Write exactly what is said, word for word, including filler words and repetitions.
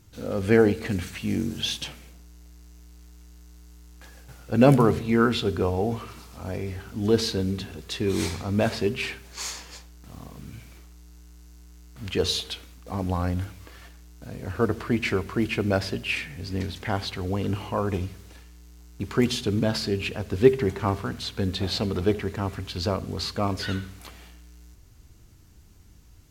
uh, very confused. A number of years ago, I listened to a message um, just online. I heard a preacher preach a message. His name is Pastor Wayne Hardy. He preached a message at the Victory Conference. Been to some of the Victory Conferences out in Wisconsin.